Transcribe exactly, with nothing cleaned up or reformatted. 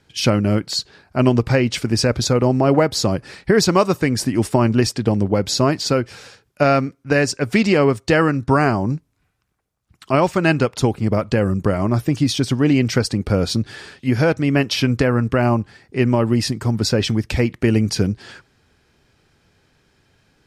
show notes and on the page for this episode on my website. Here are some other things that you'll find listed on the website. So um, there's a video of Derren Brown. I often end up talking about Derren Brown. I think he's just a really interesting person. You heard me mention Derren Brown in my recent conversation with Kate Billington.